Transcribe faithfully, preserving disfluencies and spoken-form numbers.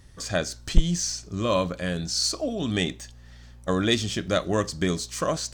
has peace, love, and soulmate. A relationship that works builds trust,